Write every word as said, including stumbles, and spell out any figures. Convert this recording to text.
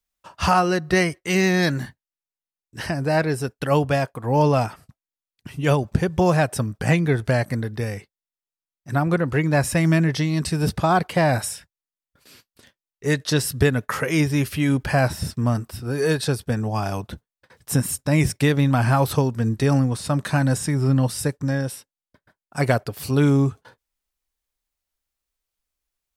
Holiday Inn. That is a throwback rolla. Yo, Pitbull had some bangers back in the day. And I'm going to bring that same energy into this podcast. It's just been a crazy few past months. It's just been wild. Since Thanksgiving, my household been dealing with some kind of seasonal sickness. I got the flu.